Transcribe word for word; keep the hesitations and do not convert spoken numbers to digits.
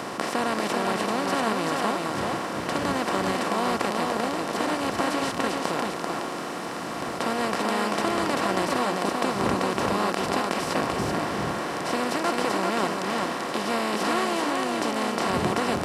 그 사람을 정말 좋은 사람이어서 첫눈에 반해 좋아하게 되고 사랑에 빠질 수도 있고요. 저는 그냥 첫눈에 반해서 뭣도 모르고 좋아하기 시작했어요. 지금 생각해보면 이게 사랑이었는지는 잘 모르겠지만